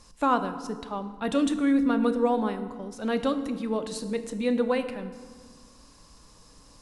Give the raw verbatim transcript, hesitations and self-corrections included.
"Father," said Tom, "I don't agree with my mother or my uncles, and I don't think you ought to submit to be under Wakem."